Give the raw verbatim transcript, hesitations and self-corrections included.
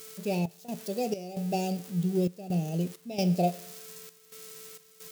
che ha fatto cadere ben due canali, mentre